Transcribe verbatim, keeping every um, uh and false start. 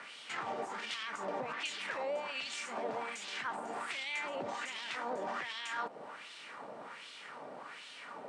Breaking free,